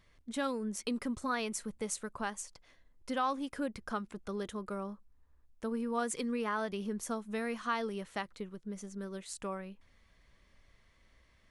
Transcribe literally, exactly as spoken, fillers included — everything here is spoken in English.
Jones, in compliance with this request, did all he could to comfort the little girl, though he was in reality himself very highly affected with Missus Miller's story.